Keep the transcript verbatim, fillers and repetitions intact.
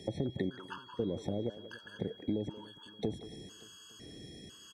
Es el primero de la saga entre los